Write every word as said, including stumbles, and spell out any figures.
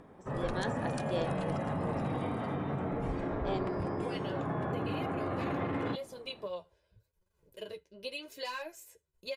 y demás, así que eh, bueno, te quería preguntar cuáles son tipo green flags y